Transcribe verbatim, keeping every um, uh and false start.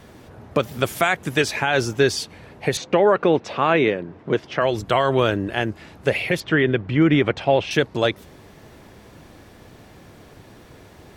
But the fact that this has this historical tie-in with Charles Darwin and the history and the beauty of a tall ship like